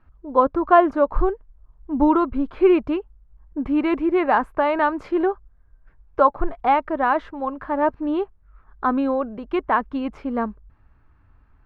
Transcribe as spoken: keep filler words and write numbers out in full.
গতকাল যখন বুড়ো ভিখিরিটি ধীরে ধীরে রাস্তায় নামছিল, তখন এক রাশ মন খারাপ নিয়ে আমি ওর দিকে তাকিয়েছিলাম।